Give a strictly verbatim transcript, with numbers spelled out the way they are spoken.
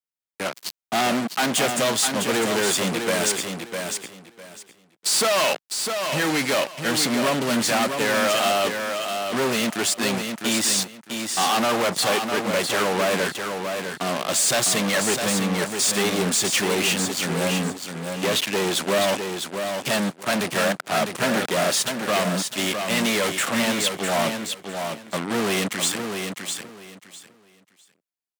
Yes. Um, I'm Jeff Phelps. My buddy over there is Andy Basket. So, so here we go. There's some rumblings out there. Uh, really interesting piece uh, on our website written by Daryl Ryder, uh, assessing everything in your stadium situation. And then yesterday as well, Ken Prendergast, uh, Prendergast from the N E O Trans blog. Uh, really interesting. Really interesting.